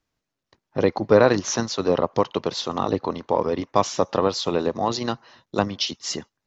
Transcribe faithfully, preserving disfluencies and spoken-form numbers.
Recuperare il senso del rapporto personale con i poveri passa attraverso l'elemosina, l'amicizia.